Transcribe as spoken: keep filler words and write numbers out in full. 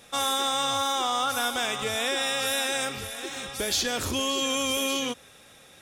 نمگه بشه خوب